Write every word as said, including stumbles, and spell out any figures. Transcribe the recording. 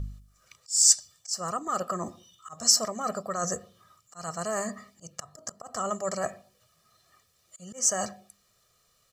ஸ்வரமாக இருக்கணும், அபஸ்வரமாக இருக்கக்கூடாது. வர வர நீ தப்பு தப்பாக தாளம் போடுற. இல்லை சார்,